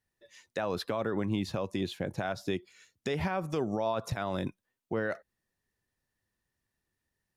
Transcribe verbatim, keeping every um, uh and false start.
Dallas Goedert, when he's healthy, is fantastic. They have the raw talent where